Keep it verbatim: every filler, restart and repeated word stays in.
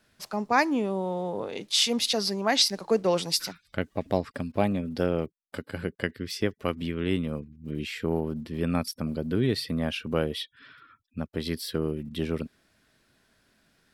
В компанию, чем сейчас занимаешься, на какой должности? Как попал в компанию? Да, как как и все, по объявлению. Еще в двенадцатом году, если не ошибаюсь, на позицию дежурного